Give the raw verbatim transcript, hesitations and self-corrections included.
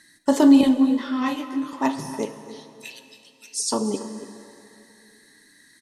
Byddwn ni yn mwynhau ac yn chwerthin fel y byddwn person ni.